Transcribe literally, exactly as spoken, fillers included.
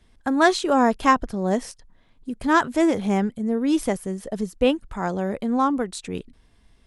Unless you are a capitalist, you cannot visit him in the recesses of his bank parlor in Lombard Street.